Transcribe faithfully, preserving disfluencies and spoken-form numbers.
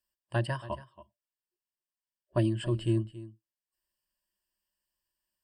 大家好，欢迎收听